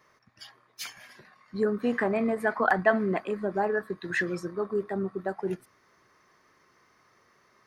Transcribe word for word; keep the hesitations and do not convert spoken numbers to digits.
Byumvikane neza ko Adamu na Eva bari bafite ubushobozi bwo guhitamo kudakora icyaha